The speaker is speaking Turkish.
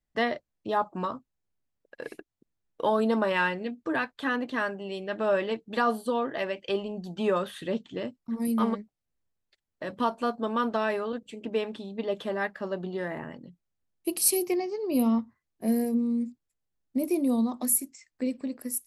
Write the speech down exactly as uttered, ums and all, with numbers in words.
de yapma. Oynama yani. Bırak kendi kendiliğine böyle. Biraz zor. Evet, elin gidiyor sürekli. Ama Aynen. e, patlatmaman daha iyi olur. Çünkü benimki gibi lekeler kalabiliyor yani. Peki şey denedin mi ya? Eee, ne deniyor ona? Asit, glikolik asit